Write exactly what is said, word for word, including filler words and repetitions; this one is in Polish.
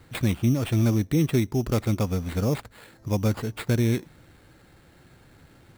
Chin osiągnęły pięć i pół procent wzrost wobec cztery